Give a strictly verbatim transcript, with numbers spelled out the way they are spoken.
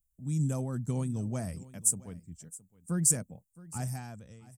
we know are going away at some point in the future. For example, I have a